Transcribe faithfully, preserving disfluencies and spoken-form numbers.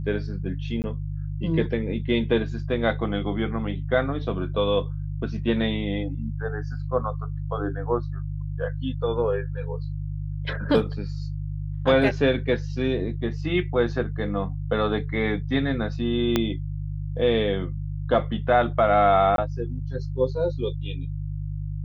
intereses del chino y, mm. que ten, y qué intereses tenga con el gobierno mexicano y sobre todo, pues si tiene intereses con otro tipo de negocios, porque aquí todo es negocio. Entonces, puede okay. ser que sí, que sí, puede ser que no, pero de que tienen así eh, capital para hacer muchas cosas, lo tienen.